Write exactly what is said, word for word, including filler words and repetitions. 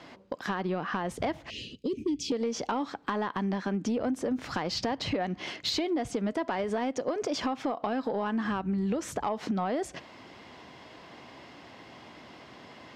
Radio H S F und natürlich auch alle anderen, die uns im Freistaat hören. Schön, dass ihr mit dabei seid und ich hoffe, eure Ohren haben Lust auf Neues.